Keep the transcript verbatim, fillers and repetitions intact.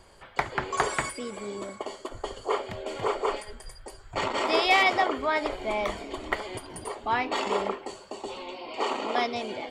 Feeding. They are the one fed. Part two. I'm gonna name that.